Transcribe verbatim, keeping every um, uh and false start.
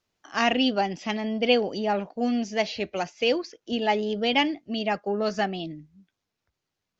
Arriben sant Andreu i alguns deixebles seus i l'alliberen miraculosament.